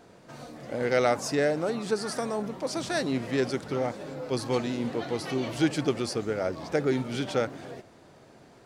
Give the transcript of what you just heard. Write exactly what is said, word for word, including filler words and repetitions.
relacje, no i że zostaną wyposażeni w wiedzę, która pozwoli im po prostu w życiu dobrze sobie radzić. Tego im życzę.